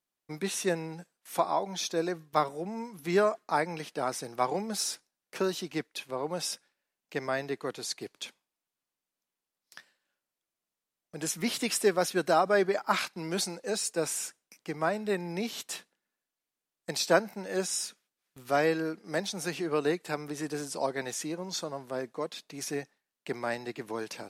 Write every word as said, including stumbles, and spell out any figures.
ein bisschen vor Augen stelle, warum wir eigentlich da sind, warum es Kirche gibt, warum es Gemeinde Gottes gibt. Und das Wichtigste, was wir dabei beachten müssen, ist, dass Gemeinde nicht entstanden ist, weil Menschen sich überlegt haben, wie sie das jetzt organisieren, sondern weil Gott diese Gemeinde gewollt hat.